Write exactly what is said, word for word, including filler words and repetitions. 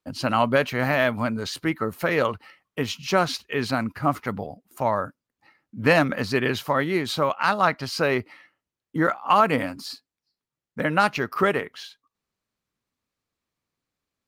And so I'll bet you have, when the speaker failed, it's just as uncomfortable for them as it is for you. So I like to say, your audience, they're not your critics.